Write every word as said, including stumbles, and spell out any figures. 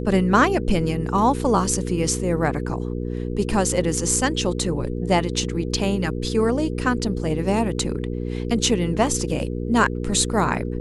But in my opinion, all philosophy is theoretical, because it is essential to it that it should retain a purely contemplative attitude and should investigate, not prescribe.